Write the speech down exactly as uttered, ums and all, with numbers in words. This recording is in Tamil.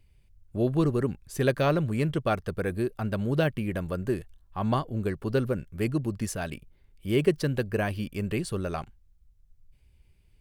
ஒவ்வொருவரும் சில காலம் முயன்று பார்த்த பிறகு அந்த மூதாட்டியிடம் வந்து அம்மா உங்கள் புதல்வன் வெகு புத்திசாலி ஏகச் சந்தக்கிராஹி என்றே சொல்லலாம்.